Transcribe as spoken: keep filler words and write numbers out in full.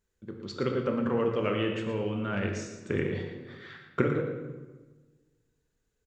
Que, pues creo que también Roberto le había hecho una, este, creo que